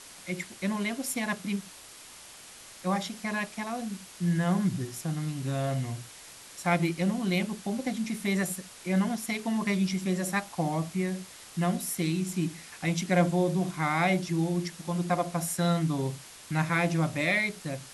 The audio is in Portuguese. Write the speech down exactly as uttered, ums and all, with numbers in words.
É, tipo, eu não lembro se era a prim... Eu acho que era aquela Nand, se eu não me engano. Sabe? Eu não lembro como que a gente fez essa. Eu não sei como que a gente fez essa cópia. Não sei se a gente gravou do rádio ou, tipo, quando tava passando na rádio aberta.